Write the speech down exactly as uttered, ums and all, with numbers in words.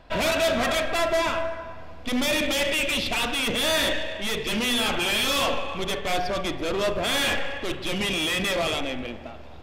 घर घर भटकता था कि मेरी बेटी की शादी है, ये जमीन आप ले लो, मुझे पैसों की जरूरत है, तो जमीन लेने वाला नहीं मिलता था।